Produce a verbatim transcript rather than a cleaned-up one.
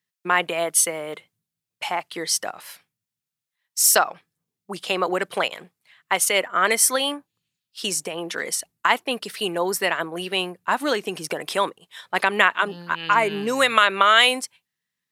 my dad said, pack your stuff. So we came up with a plan. I said, honestly, he's dangerous. I think if he knows that I'm leaving, I really think he's going to kill me. Like I'm not, I'm, mm. I, I knew in my mind,